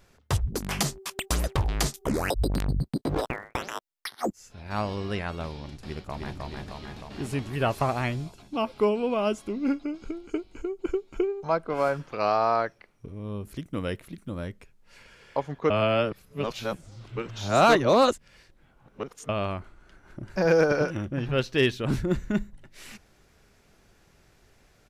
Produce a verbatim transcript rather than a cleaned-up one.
Hallo und willkommen, willkommen, willkommen, willkommen. Wir sind wieder vereint. Marco, wo warst du? Marco war in Prag. Oh, flieg nur weg, flieg nur weg. Auf dem Kurz. Äh, ja, ja. Ah. Ich verstehe schon.